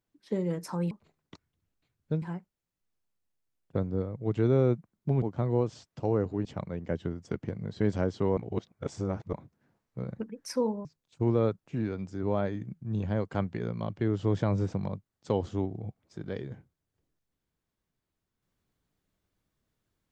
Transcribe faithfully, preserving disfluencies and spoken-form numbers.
所以我觉得超厉但害。真的，我觉得目前我看过头尾呼应强的应该就是这篇了，所以才说我是那种。对，没错，除了巨人之外，你还有看别的吗？比如说像是什么咒术之类的。